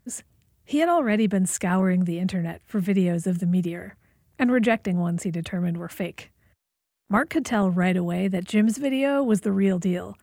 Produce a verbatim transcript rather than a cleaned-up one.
He had already been scouring the internet for videos of the meteor, and rejecting ones he determined were fake. Mark could tell right away that Jim's video was the real deal,